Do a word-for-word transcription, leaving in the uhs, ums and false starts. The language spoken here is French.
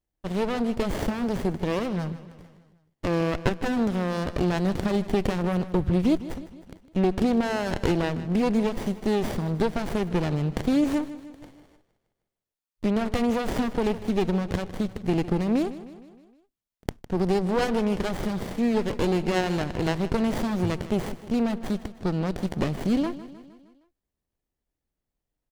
Revendication de cette grève, euh, atteindre la neutralité carbone au plus vite. Le climat et la biodiversité sont deux facettes de la même crise. Une organisation collective et démocratique de l'économie pour des voies de migration sûres et légales et la reconnaissance de la crise climatique comme motif d'asile.